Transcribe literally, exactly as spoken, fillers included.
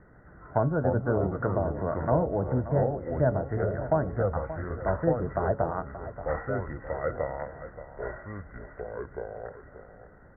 黄色这个字更不好说，然后我就先现在把这个换一下啊，把这个给拔一拔，把这个给拔一拔，把这个给拔一拔。